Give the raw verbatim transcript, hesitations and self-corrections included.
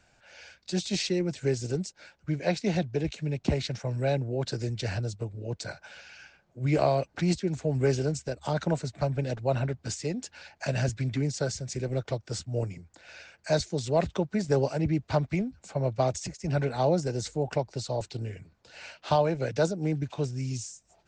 Just to share with residents, we've actually had better communication from Rand Water than Johannesburg Water. We are pleased to inform residents that Iconov is pumping at one hundred percent and has been doing so since eleven o'clock this morning. As for Zwartkoppies, they will only be pumping from about sixteen hundred hours, that is four o'clock this afternoon. However, it doesn't mean because these